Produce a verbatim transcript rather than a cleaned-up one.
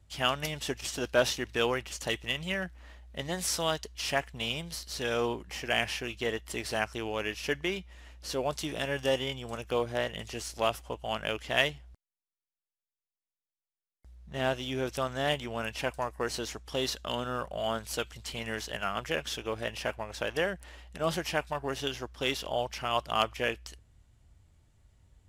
account name, so just to the best of your ability, just type it in here, and then select check names, so it should actually get it to exactly what it should be. So once you've entered that in, you want to go ahead and just left click on OK. Now that you have done that, you want to check mark where it says replace owner on subcontainers and objects, so go ahead and check mark aside there, and also check mark where it says replace all child object